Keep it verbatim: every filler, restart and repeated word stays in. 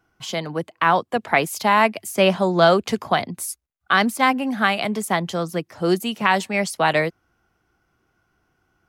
without the price tag, say hello to Quince. I'm snagging high-end essentials like cozy cashmere sweaters,